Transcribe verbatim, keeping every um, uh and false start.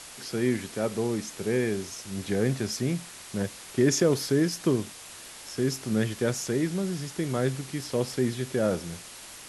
Isso aí, o G T A dois, três, em diante, assim, né? Que esse é o sexto, sexto, né? G T A seis, mas existem mais do que só seis G T As, né?